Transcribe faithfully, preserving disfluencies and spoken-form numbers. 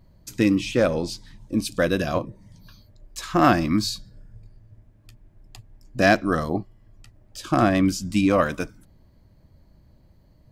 thin shells and spread it out, times that row times dr. The